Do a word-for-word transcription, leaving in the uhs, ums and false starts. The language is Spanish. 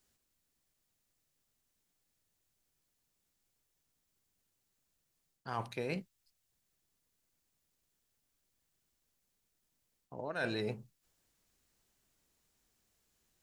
Ah, ok. Órale.